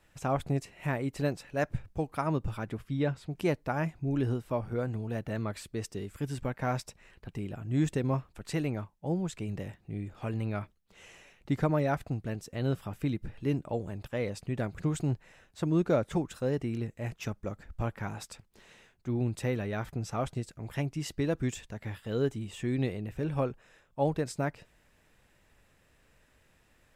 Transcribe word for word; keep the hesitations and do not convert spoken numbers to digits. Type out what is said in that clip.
afsnit her i Talent Lab, programmet på Radio fire, som giver dig mulighed for at høre nogle af Danmarks bedste fritidspodcast, der deler nye stemmer, fortællinger og måske endda nye holdninger. De kommer i aften blandt andet fra Philip Lind og Andreas Nydam Knudsen, som udgør to tredjedele af Jobblock podcast. Duoen taler i aftens afsnit omkring de spillerbyt, der kan redde de søgende N F L-hold, og den snak